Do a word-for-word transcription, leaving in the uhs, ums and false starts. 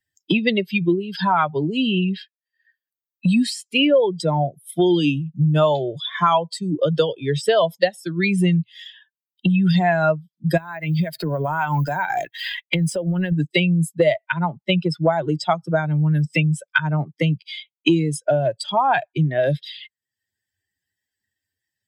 even if you believe how I believe, you still don't fully know how to adult yourself. That's the reason you have God and you have to rely on God. And so one of the things that I don't think is widely talked about, and one of the things I don't think is uh, taught enough,